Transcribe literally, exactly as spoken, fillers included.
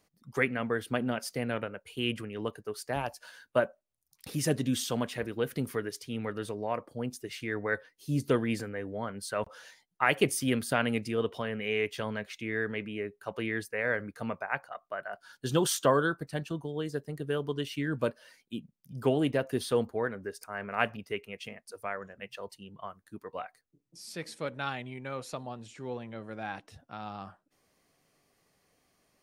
great numbers, might not stand out on a page when you look at those stats, but he's had to do so much heavy lifting for this team where there's a lot of points this year where he's the reason they won. So I could see him signing a deal to play in the A H L next year, maybe a couple of years there and become a backup. But uh, there's no starter potential goalies, I think, available this year. But it, goalie depth is so important at this time, and I'd be taking a chance if I were an N H L team on Cooper Black. Six foot nine, you know someone's drooling over that. Uh,